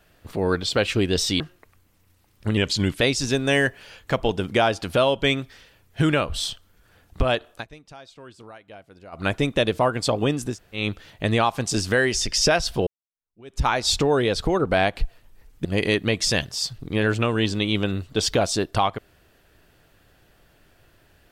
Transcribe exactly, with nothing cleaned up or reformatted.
forward, especially this season. When you have some new faces in there, a couple of guys developing, who knows? But I think Ty Storey's the right guy for the job. And I think that if Arkansas wins this game and the offense is very successful with Ty Storey as quarterback, it, it makes sense. You know, there's no reason to even discuss it, talk about